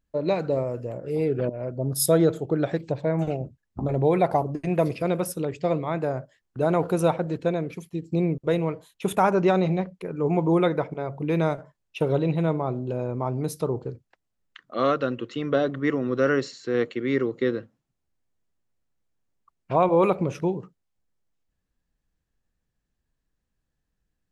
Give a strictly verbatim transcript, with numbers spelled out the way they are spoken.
لا ده ده ايه ده ده متصيد في كل حته فاهم و- ما انا بقول لك عارضين، ده مش انا بس اللي هشتغل معاه، ده ده انا وكذا حد تاني. انا شفت اتنين باين ولا شفت عدد يعني هناك اللي هم بيقول لك ده احنا كلنا شغالين هنا مع ال- مع المستر وكده. اه، ده انتوا تيم بقى كبير ومدرس آه، كبير وكده. اه بقول لك مشهور.